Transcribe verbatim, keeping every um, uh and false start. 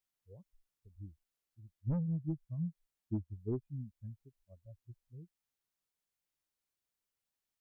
What? Said he. Is it you, my dear Franz, whose devotion and friendship are thus displayed?